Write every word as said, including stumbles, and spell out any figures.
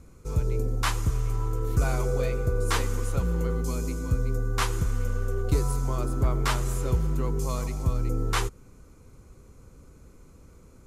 Fly away, save myself from everybody. Get to Mars by myself, throw a party.